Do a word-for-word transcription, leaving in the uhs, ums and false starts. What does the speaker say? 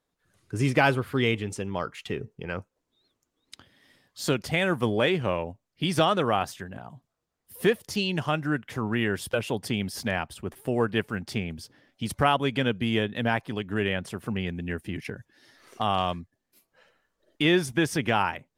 because these guys were free agents in March too, you know? So Tanner Vallejo, he's on the roster now. fifteen hundred career special team snaps with four different teams. He's probably going to be an immaculate grid answer for me in the near future. Um, is this a guy